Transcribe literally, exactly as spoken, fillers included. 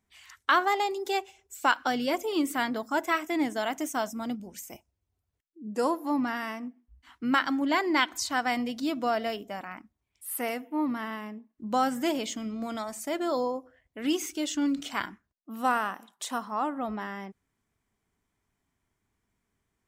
اولا اینکه فعالیت این صندوق‌ها تحت نظارت سازمان بورسه. دوما معمولا نقد شوندگی بالایی دارن. سوما بازدهشون مناسبه و ریسکشون کم. و چهارما